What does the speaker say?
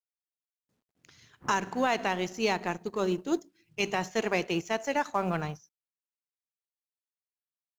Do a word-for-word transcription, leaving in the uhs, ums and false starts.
Arkua eta geziak hartuko ditut eta zerbait ehizatzera joango naiz.